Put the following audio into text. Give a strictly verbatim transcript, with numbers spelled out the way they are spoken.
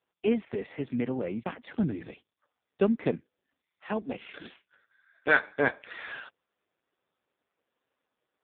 Is this his middle-aged bachelor movie? Duncan, help me.